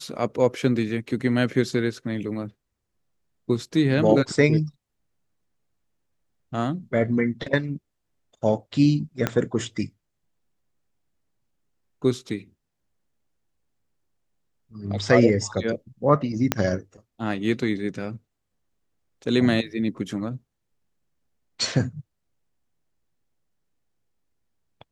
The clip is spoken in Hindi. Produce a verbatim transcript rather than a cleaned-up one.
आप ऑप्शन दीजिए, क्योंकि मैं फिर से रिस्क नहीं लूंगा। कुश्ती है मगर। बॉक्सिंग, हाँ। बैडमिंटन, हॉकी या फिर कुश्ती? कुश्ती। हम्म, सही अखाड़े है इसका तो। में। बहुत इजी था यार ये तो। हाँ, ये तो इजी था। चलिए, मैं इजी नहीं पूछूंगा।